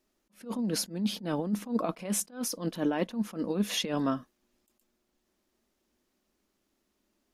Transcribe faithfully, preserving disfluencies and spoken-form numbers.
Aufführung des Münchner Rundfunkorchesters unter Leitung von Ulf Schirmer.